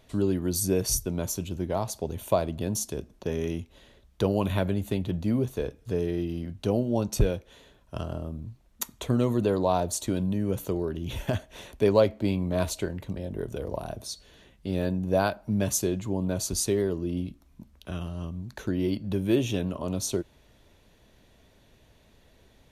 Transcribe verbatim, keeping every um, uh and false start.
really resist the message of the gospel. They fight against it. They don't want to have anything to do with it. They don't want to um, turn over their lives to a new authority. They like being master and commander of their lives. And that message will necessarily um, create division on a certain